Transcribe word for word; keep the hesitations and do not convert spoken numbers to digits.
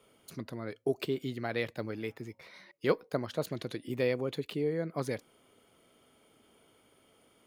Azt mondtam arra, hogy oké, okay, így már értem, hogy létezik. Jó, te most azt mondtad, hogy ideje volt, hogy kijöjjön, azért